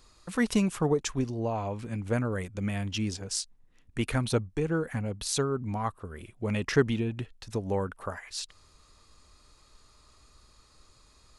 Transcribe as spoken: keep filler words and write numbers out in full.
Everything for which we love and venerate the man Jesus becomes a bitter and absurd mockery when attributed to the Lord Christ.